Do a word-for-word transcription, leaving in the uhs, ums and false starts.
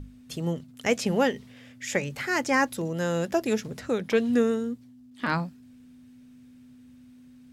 题目，来请问水獭家族呢到底有什么特征呢？好。